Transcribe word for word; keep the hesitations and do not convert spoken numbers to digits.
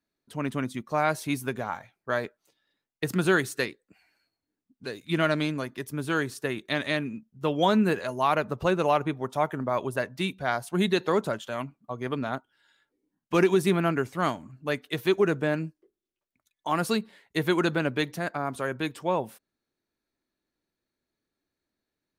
twenty twenty-two class, he's the guy, right? It's Missouri State. The, you know what I mean? Like, it's Missouri State. And and the one that a lot of the play that a lot of people were talking about was that deep pass where he did throw a touchdown. I'll give him that. But it was even underthrown. Like, if it would have been, honestly, if it would have been a Big Ten, uh, I'm sorry, a Big twelve